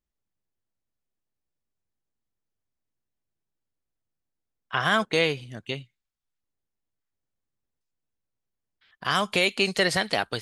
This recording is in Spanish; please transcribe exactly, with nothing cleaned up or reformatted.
Ah, ok, ok. Ah, ok, qué interesante. Ah, pues